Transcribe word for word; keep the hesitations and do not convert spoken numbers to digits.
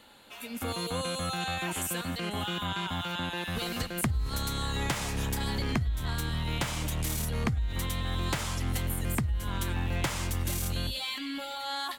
Looking for something wild when the dark of the night comes around. That's the time. The ammo.